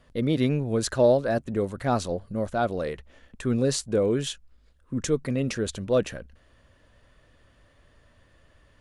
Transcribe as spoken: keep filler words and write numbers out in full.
A meeting was called at the Dover Castle, North Adelaide, to enlist those who took an interest in bloodshed.